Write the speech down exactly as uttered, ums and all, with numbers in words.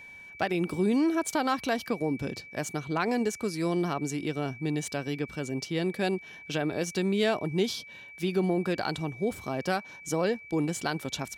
Bei den Grünen hat es danach gleich gerumpelt. Erst nach langen Diskussionen haben sie ihre Ministerriege präsentieren können. Cem Özdemir und nicht, wie gemunkelt, Anton Hofreiter soll Bundeslandwirtschaftsminister